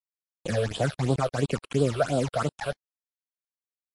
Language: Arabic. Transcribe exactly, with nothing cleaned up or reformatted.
مش عارف الموضوع ده عليك قبل كده ولا لا، او انت عرفت حد